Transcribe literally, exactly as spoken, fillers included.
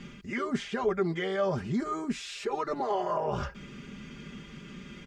You showed 'em, Gale. You showed 'em all.